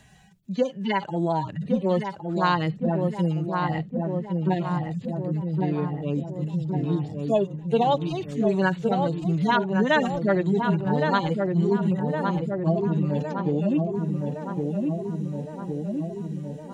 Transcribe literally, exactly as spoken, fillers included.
get that a lot. People get that a lot. People listening live. People listening live. So it all came to me when I started looking out. When I started looking at my life, I started looking at my life,